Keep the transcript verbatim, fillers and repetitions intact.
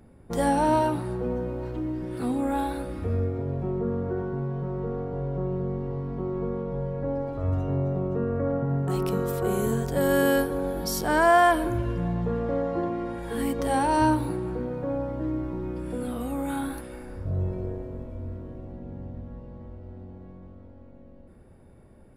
Down, no run. I can feel the sun. Lie down, no run.